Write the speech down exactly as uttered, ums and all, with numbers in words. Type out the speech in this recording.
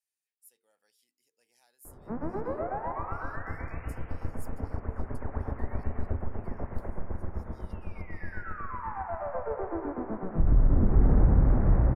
It's like wherever he, he like he had his sleeping bag. His plan looked no different than